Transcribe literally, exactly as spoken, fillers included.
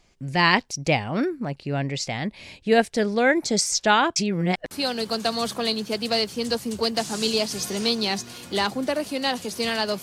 that down, like you understand, you have to learn to stop. Hoy contamos con la iniciativa de ciento cincuenta familias extremeñas. La Junta Regional gestiona la adopción